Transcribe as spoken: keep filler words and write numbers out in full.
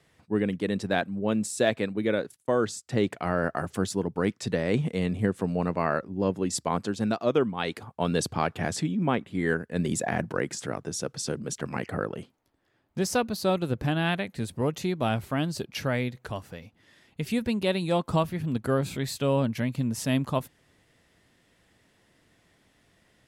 We're going to get into that in one second. We got to first take our, our first little break today and hear from one of our lovely sponsors and the other Mike on this podcast, who you might hear in these ad breaks throughout this episode, Mister Mike Hurley. This episode of The Pen Addict is brought to you by our friends at Trade Coffee. If you've been getting your coffee from the grocery store and drinking the same coffee